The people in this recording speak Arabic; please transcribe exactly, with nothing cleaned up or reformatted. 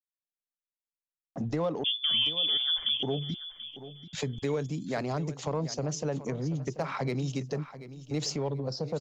الدول الدول أوروبي أوروبي في الدول دي، يعني عندك فرنسا مثلا الريف بتاعها جميل جدا، نفسي برضه اسافر